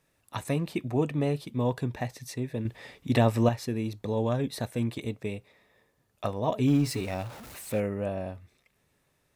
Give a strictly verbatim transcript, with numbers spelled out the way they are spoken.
I think it would make it more competitive and you'd have less of these blowouts. I think it'd be a lot easier for uh,